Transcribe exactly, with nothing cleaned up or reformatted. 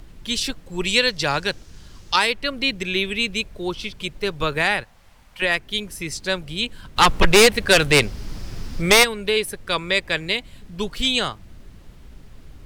किश courier जागत item दी delivery दी कोशश कीते बगैर ट्रैकिंग सिस्टम गी अपडेट करदे न। में उं'दे इस कम्मै कन्नै दुखी आं।